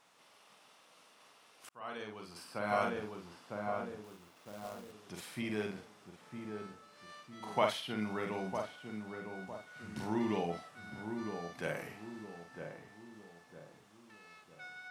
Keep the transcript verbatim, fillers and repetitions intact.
Friday was a sad, Friday was a sad, sad defeated, defeated, question riddled, question riddled, brutal, brutal day. Brutal day.